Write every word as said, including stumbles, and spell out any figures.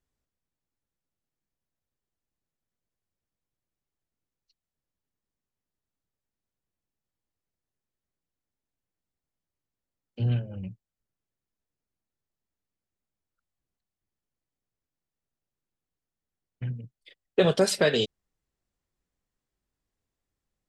うん。うん。でも確かに、